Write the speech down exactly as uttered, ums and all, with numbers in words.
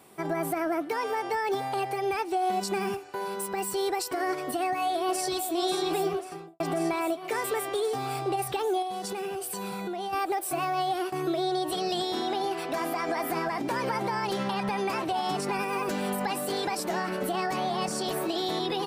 Глаза, ладонь, ладони, это навечно. Спасибо, что делаешь счастливым. Между нами космос и бесконечность. Мы одно целое, мы неделимы. Глаза, глаза, ладонь, ладони, это навечно. Спасибо, что делаешь счастливым.